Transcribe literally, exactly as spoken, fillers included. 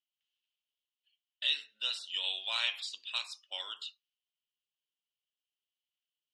Is this your wife's passport?